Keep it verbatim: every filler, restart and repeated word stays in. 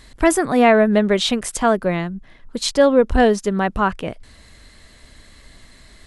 Presently I remembered Shink's telegram, which still reposed in my pocket.